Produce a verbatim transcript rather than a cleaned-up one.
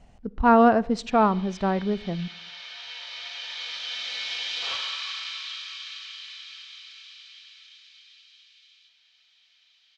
The power of his charm has died with him.